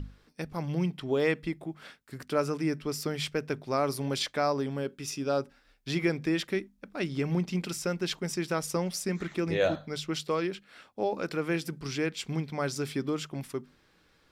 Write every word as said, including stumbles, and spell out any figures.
é pá, muito épico, que, que traz ali atuações espetaculares, uma escala e uma epicidade gigantesca, epá, e é muito interessante as sequências de ação sempre que ele yeah. incute nas suas histórias, ou através de projetos muito mais desafiadores, como foi